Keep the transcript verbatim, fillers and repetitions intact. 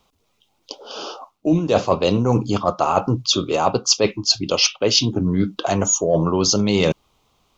Um der Verwendung Ihrer Daten zu Werbezwecken zu widersprechen, genügt eine formlose Mail.